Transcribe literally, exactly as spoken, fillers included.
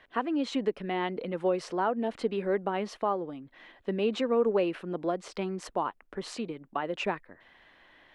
Having issued the command in a voice loud enough to be heard by his following, the Major rode away from the blood-stained spot, preceded by the tracker.